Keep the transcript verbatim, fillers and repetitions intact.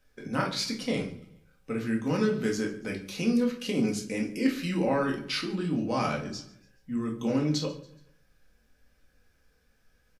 not just a king, but if you're going to visit the King of Kings, and if you are truly wise, you are going to